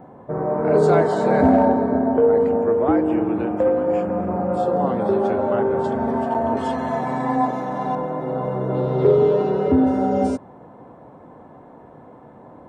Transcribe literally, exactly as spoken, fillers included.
As I said, I can provide you with information, so long as it's in my best interest to do so.